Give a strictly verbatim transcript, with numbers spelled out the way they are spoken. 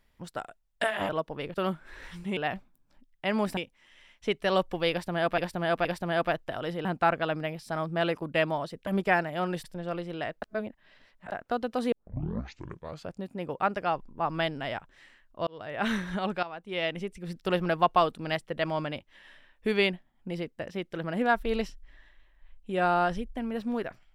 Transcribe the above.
musta äh, loppuviikostunut. Niin, en muista. Sitten loppuviikosta me opetasta me opetasta me opettaja oli sillähän tarkalleen mitenkin sanonut, mutta meillä oli joku demo sitten. Mikään ei onnistu, niin se oli silleen, että te olette tosi onnistuneet, että nyt niinku antakaa vaan mennä ja olla ja olkaa vaan jee. Niin sitten kun sit tuli semmoinen vapautuminen ja sitten demo meni hyvin, niin sitten siitä tuli semmoinen hyvä fiilis. Ja sitten mitäs muita?